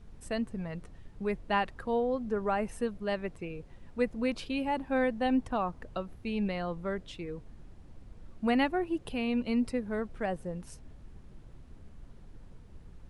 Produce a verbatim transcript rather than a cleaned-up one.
sentiment with that cold, derisive levity with which he had heard them talk of female virtue. Whenever he came into her presence,